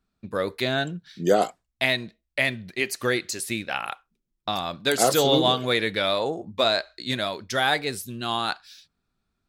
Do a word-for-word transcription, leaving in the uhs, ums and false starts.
broken. Yeah. And and it's great to see that. Um, there's Absolutely. Still a long way to go, but you know, drag is not